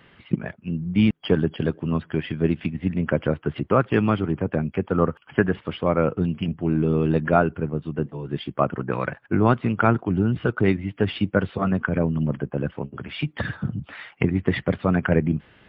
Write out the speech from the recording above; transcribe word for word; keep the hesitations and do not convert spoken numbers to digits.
Din cele ce le cunosc eu și verific zilnic această situație, majoritatea anchetelor se desfășoară în timpul legal prevăzut de douăzeci și patru de ore. Luați în calcul însă că există și persoane care au număr de telefon greșit, există și persoane care din